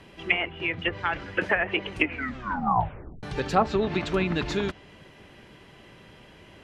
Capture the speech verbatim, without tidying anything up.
Match, you've just had the perfect. The tussle between the two